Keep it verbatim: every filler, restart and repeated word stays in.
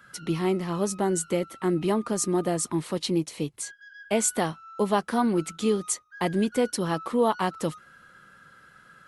behind her husband's death and Bianca's mother's unfortunate fate. Esther, overcome with guilt, admitted to her cruel act of